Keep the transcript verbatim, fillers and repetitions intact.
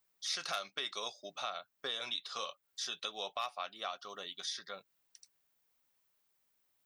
施坦贝格湖畔贝恩里特是德国巴伐利亚州的一个市镇。